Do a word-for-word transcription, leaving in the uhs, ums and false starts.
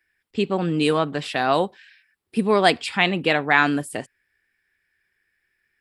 people knew of the show, people were like trying to get around the system.